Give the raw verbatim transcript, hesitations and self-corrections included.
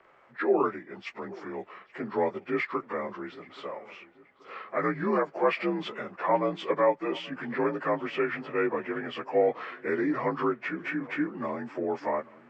majority in Springfield can draw the district boundaries themselves. I know you have questions and comments about this. You can join the conversation today by giving us a call at eight hundred, two two two, nine four five.